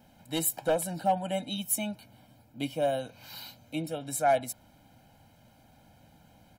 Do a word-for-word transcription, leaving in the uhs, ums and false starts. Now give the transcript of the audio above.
This doesn't come with an heatsink because Intel decided